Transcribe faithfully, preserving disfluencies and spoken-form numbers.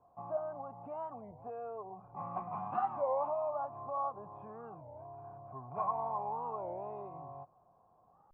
Son, what can we do? Let go of us for the truth, for wrong.